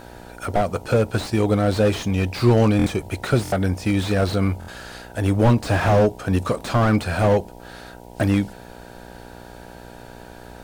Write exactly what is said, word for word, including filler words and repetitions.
about the purpose of the organisation. You're drawn into it because of that enthusiasm, and you want to help, and you've got time to help, and you